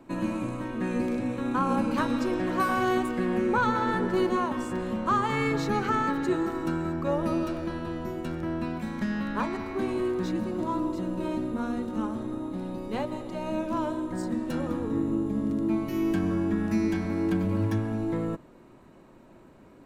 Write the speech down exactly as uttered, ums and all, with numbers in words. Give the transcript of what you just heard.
Our captain has commanded us, I shall have to go. And the queen, she didn't want to win my love, never dare answer no.